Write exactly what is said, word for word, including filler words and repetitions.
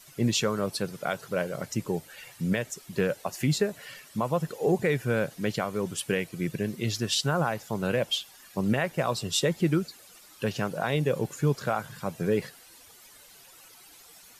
In de show notes zetten we het uitgebreide artikel met de adviezen. Maar wat ik ook even met jou wil bespreken, Wiebren, is de snelheid van de reps. Want merk je als je een setje doet, dat je aan het einde ook veel trager gaat bewegen?